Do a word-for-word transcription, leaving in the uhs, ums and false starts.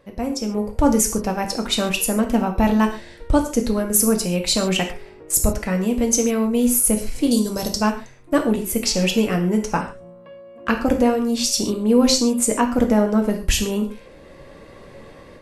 będzie mógł podyskutować o książce Matewa Perla pod tytułem Złodzieje książek. Spotkanie będzie miało miejsce w filii numer dwa na ulicy Księżnej Anny dwa. Akordeoniści i miłośnicy akordeonowych brzmień